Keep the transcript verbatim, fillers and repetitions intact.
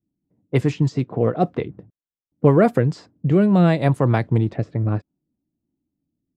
Efficiency Core Update. For reference, during my M four Mac Mini testing last